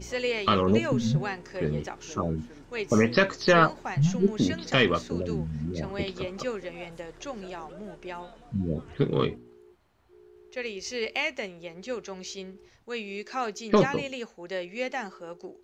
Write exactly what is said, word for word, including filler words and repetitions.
以色列有六十万棵野枣树，为此减缓树木生长的速度成为研究人员的重要目标。这里是 Eden 研究中心，位于靠近加利利湖的约旦河谷。